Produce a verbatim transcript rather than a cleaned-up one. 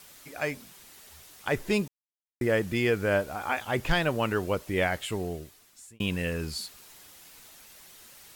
I I think the idea that I, I kind of wonder what the actual scene is